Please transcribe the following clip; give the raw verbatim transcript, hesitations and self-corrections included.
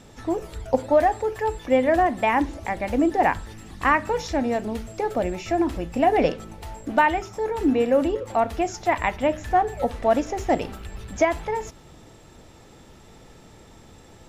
और कोरापुट प्रेरणा dance academy द्वारा आकर्षणीय नृत्य परिवेषण होइतिला बेले बालेश्वर मेलोडी ऑर्केस्ट्रा अट्रैक्शन और परिशेष रे यात्रा